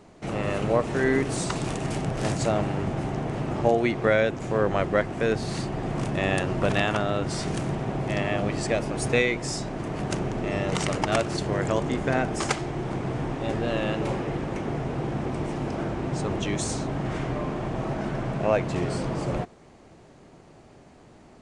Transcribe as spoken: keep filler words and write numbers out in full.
And more fruits and some whole wheat bread for my breakfast and bananas. And we just got some steaks and some nuts for healthy fats. And then some juice. I like juice. So.